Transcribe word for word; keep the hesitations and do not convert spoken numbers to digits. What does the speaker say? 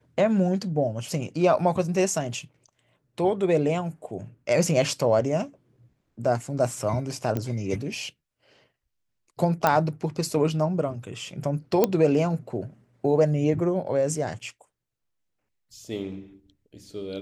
É muito bom, mas, assim, e é uma coisa interessante, todo o elenco, é assim, a história da fundação dos Estados Unidos, contado por pessoas não brancas. Então, todo o elenco ou é negro ou é asiático. Sim, isso